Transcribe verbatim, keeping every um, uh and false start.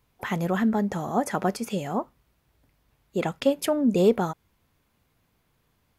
반으로 한 번 더 접어주세요. 이렇게 총 네 번.